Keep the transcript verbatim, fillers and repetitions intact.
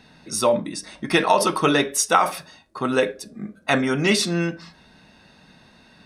zombies. You can also collect stuff, collect ammunition.